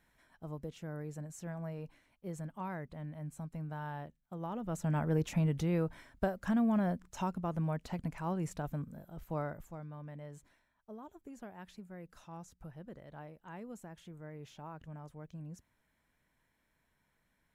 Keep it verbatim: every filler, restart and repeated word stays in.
of obituaries, and it certainly is an art and, and something that a lot of us are not really trained to do. But kind of want to talk about the more technicality stuff in, uh, for, for a moment is a lot of these are actually very cost prohibited. I, I was actually very shocked when I was working in news.